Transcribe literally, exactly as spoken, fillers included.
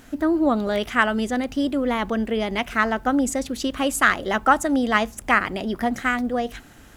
ไม่ต้องห่วงเลยค่ะเรามีเจ้าหน้าที่ดูแลบนเรือนะคะแล้วก็มีเสื้อชูชีพให้ใส่แล้วก็จะมีไลฟ์การ์ดเนี่ยอยู่ข้างๆด้วยค่ะ